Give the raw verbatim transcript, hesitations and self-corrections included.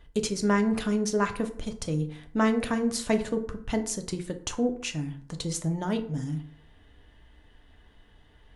It is mankind's lack of pity, mankind's fatal propensity for torture that is the nightmare.